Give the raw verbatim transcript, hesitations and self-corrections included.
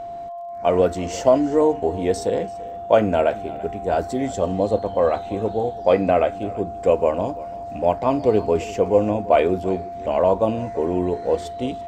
আৰু আজি চন্দ্ৰও বহি আছে কন্যা ৰাশিত। গতিকে আজিৰ জন্মজাতকৰ ৰাশি হ'ব কন্যা ৰাশি, শুদ্ৰ বৰ্ণ, মতান্তৰে বৈশ্য বৰ্ণ, বায়ুযোগ, নৰগণ, গৰুৰ অস্থি,